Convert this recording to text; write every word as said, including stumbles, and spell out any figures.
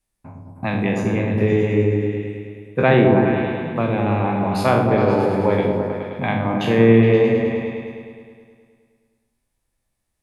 Al día siguiente traigo para almorzar, pero bueno, anoche